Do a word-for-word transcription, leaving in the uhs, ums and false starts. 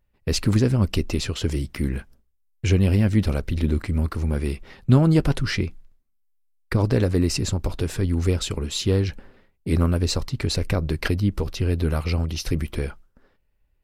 Est-ce que vous avez enquêté sur ce véhicule? Je n'ai rien vu dans la pile de documents que vous m'avez... Non, on n'y a pas touché. Cordell avait laissé son portefeuille ouvert sur le siège et n'en avait sorti que sa carte de crédit pour tirer de l'argent au distributeur.